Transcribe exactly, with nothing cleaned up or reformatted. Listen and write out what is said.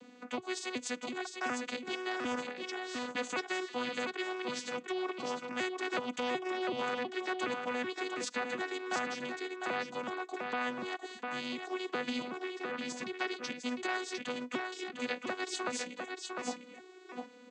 Tutto queste iniziative anche in jazz. Nel frattempo il primo ministro turco mette d'autore una replicato le polemiche innescate dalle immagini che ritraggono la compagna di Koulibaly, uno dei tre ministri di Parigi in transito in Turchia diretto verso la Siria.